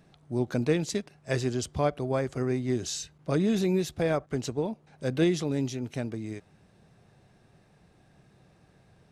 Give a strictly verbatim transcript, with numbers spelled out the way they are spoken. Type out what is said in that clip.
will condense it as it is piped away for reuse. By using this power principle, a diesel engine can be used.